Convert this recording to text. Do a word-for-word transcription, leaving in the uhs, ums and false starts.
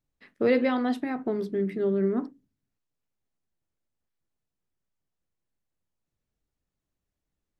Böyle bir anlaşma yapmamız mümkün olur mu?